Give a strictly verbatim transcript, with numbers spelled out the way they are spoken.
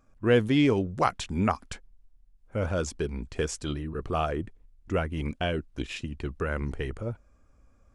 "Reveal what not?" her husband testily replied, dragging out the sheet of brown paper.